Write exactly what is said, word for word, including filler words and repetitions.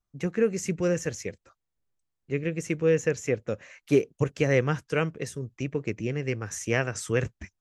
yo creo que sí puede ser cierto. Yo creo que sí puede ser cierto. Que, porque además Trump es un tipo que tiene demasiada suerte.